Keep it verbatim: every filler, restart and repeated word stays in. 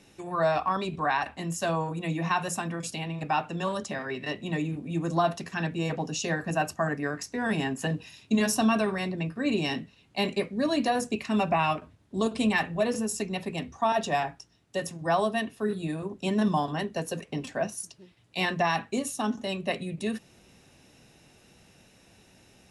you're an Army brat, and so, you know, you have this understanding about the military that, you know, you, you would love to kind of be able to share because that's part of your experience, and, you know, some other random ingredient. And it really does become about looking at what is a significant project that's relevant for you in the moment, that's of interest, mm-hmm. and that is something that you do